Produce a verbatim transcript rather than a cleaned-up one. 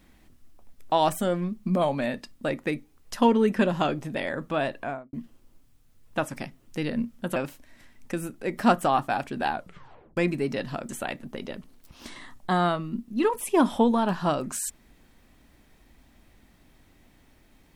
awesome moment. Like, they totally could have hugged there, but um, that's okay. They didn't. That's because it cuts off after that. Maybe they did hug, decide that they did. Um, you don't see a whole lot of hugs.